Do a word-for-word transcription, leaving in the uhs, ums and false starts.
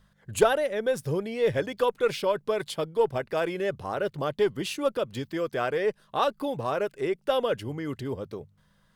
જ્યારે M S ધોનીએ helicopter shot પર છગ્ગો ફટકારીને ભારત માટે વિશ્વ કપ જીત્યો ત્યારે આખું ભારત એકતામાં ઝૂમી ઉઠ્યું હતું.